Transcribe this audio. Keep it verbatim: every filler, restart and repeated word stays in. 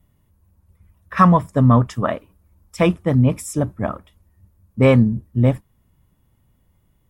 Come off the motorway, take the next slip road, then left